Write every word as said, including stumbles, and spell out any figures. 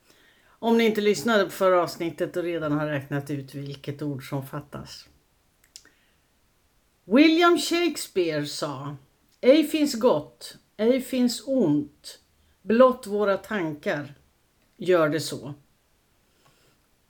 Om ni inte lyssnade på förra avsnittet och redan har räknat ut vilket ord som fattas. William Shakespeare sa: ej finns gott, ej finns ont, blott våra tankar gör det så.